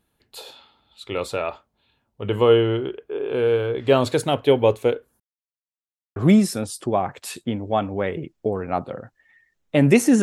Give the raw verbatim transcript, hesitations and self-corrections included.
skulle jag säga. Och det var ju eh, ganska snabbt jobbat för reasons to act in one way or another. And this is